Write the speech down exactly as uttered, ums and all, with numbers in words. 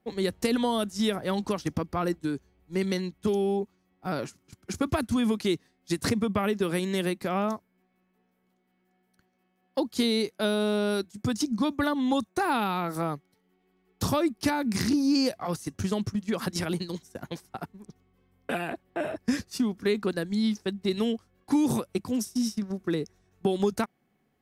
Mais il y a tellement à dire. Et encore, je n'ai pas parlé de Memento. Euh, je, je peux pas tout évoquer. J'ai très peu parlé de Reine Reka. Ok. Euh, du petit gobelin motard. Troïka grillé. Oh, c'est de plus en plus dur à dire les noms. C'est infâme. S'il vous plaît, Konami, faites des noms courts et concis, s'il vous plaît. Bon, motard.